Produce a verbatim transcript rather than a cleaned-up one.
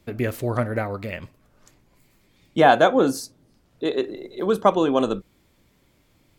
It'd be a four hundred hour game. Yeah, that was, it, it was probably one of the